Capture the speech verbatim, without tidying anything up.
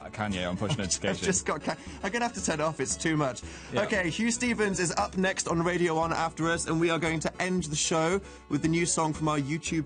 Kanye on push notifications. Just got. I'm gonna have to turn it off. It's too much. Yep. Okay, Hugh Stevens is up next on Radio One after us, and we are going to end the show with the new song from our YouTube